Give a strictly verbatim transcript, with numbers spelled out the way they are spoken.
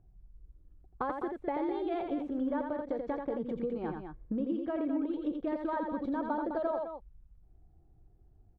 अस पैह्लें गै इस मीरा पर चर्चा करी चुके आं। मिगी घड़ी मुड़ी इक्कै सोआल पुच्छना बंद करो।